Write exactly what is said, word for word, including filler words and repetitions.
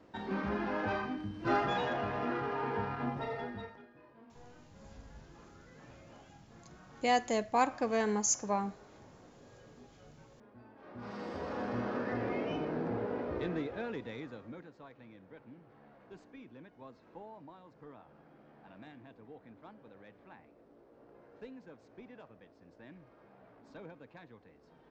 Пятая Парковая, Москва. In the early days of motorcycling in Britain, the speed limit was four miles per hour, and a man had to walk in front with a red flag. Things have speeded up a bit since then. So have the casualties.